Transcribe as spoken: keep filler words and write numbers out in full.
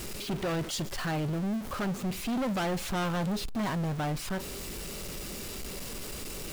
die deutsche Teilung konnten viele Wallfahrer nicht mehr an der Wallfahrt